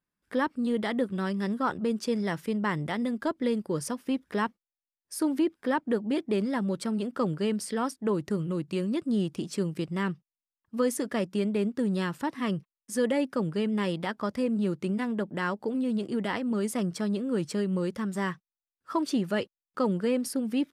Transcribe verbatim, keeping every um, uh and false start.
Club như đã được nói ngắn gọn bên trên là phiên bản đã nâng cấp lên của Sóc vi ai pi Club. Sung vi ai pi Club được biết đến là một trong những cổng game slot đổi thưởng nổi tiếng nhất nhì thị trường Việt Nam. Với sự cải tiến đến từ nhà phát hành, giờ đây cổng game này đã có thêm nhiều tính năng độc đáo cũng như những ưu đãi mới dành cho những người chơi mới tham gia. Không chỉ vậy, cổng game Sung vi ai pi